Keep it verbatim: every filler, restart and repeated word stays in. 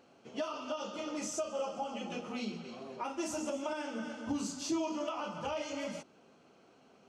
Ya Allah, give me sabr upon your decree. And this is the man whose children are dying in